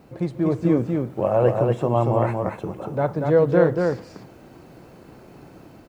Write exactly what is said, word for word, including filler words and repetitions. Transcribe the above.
Peace be with you. Wa alaikum salam wa rahmatullah. Doctor Gerald Dirks.